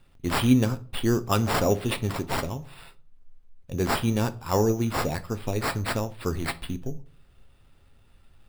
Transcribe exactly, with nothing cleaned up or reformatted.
Is he not pure unselfishness itself? And does he not hourly sacrifice himself for his people?